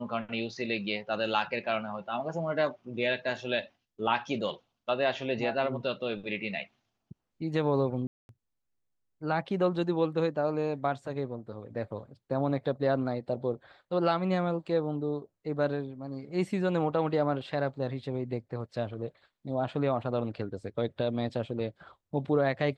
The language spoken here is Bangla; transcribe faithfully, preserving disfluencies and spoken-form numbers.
কারণে ইউসিএলে গিয়ে তাদের লাকের কারণে হয়তো আমার কাছে মনে হয় রিয়াল একটা আসলে লাকি দল, তাদের আসলে জেতার মতো এত এবিলিটি নাই। কি যে বলো বন্ধু, লাকি দল যদি বলতে হয় তাহলে বার্সাকেই বলতে হবে। দেখো তেমন একটা প্লেয়ার নাই, তারপর তো লামিন ইয়ামালকে বন্ধু এবারের মানে এই সিজনে মোটামুটি আমার সেরা প্লেয়ার হিসেবেই দেখতে হচ্ছে আসলে। ও আসলে অসাধারণ খেলতেছে, কয়েকটা ম্যাচ আসলে ও পুরো একাই